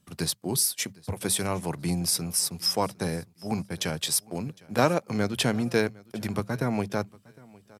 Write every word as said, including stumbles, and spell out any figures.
de spus și profesional vorbind sunt, sunt foarte bun pe ceea ce spun, dar îmi aduce aminte, din păcate am uitat